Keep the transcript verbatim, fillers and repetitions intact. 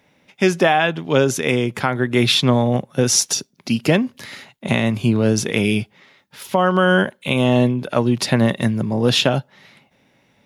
His dad was a Congregationalist deacon, and he was a farmer and a lieutenant in the militia.